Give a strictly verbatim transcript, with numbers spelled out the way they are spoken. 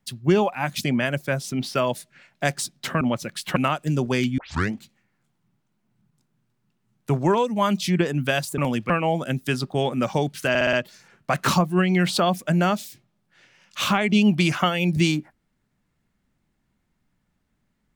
will actually manifest themselves external. What's external, not in the way you drink. The world wants you to invest in only internal and physical in the hopes that by covering yourself enough, hiding behind the